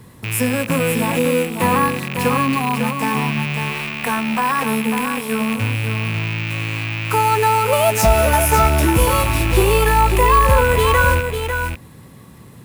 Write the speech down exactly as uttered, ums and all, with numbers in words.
つぶやいた今日もまた頑張れるよ。この道の先に広がる